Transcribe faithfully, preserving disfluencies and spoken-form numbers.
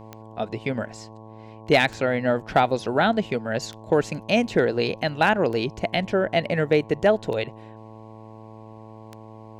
of the humerus. The axillary nerve travels around the humerus, coursing anteriorly and laterally to enter and innervate the deltoid,